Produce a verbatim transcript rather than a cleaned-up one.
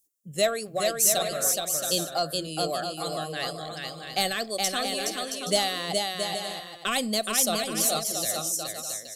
very white suburbs in of New York on Long Island, and I will tell you that I never saw police officers.